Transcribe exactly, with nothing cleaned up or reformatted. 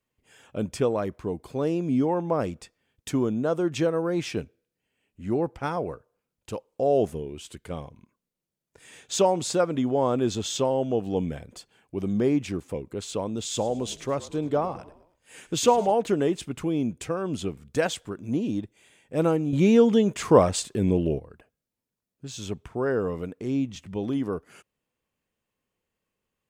until I proclaim your might to another generation, your power to all those to come. Psalm seventy-one is a psalm of lament with a major focus on the psalmist's trust in God. The psalm alternates between terms of desperate need and unyielding trust in the Lord. This is a prayer of an aged believer